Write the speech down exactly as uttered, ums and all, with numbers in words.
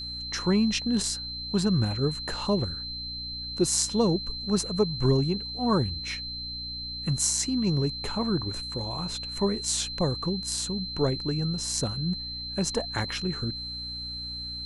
Strangeness was a matter of color. The slope was of a brilliant orange, and seemingly covered with frost, for it sparkled so brightly in the sun as to actually hurt